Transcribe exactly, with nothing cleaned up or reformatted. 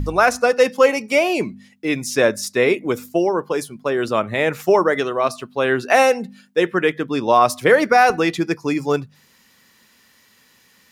And last night they played a game in said state with four replacement players on hand, four regular roster players, and they predictably lost very badly to the Cleveland